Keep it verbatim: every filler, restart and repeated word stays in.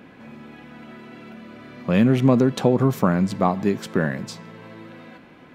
Leander's mother told her friends about the experience.